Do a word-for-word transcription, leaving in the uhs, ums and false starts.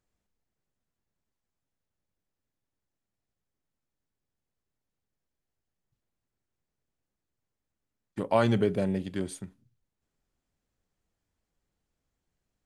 Yo, aynı bedenle gidiyorsun.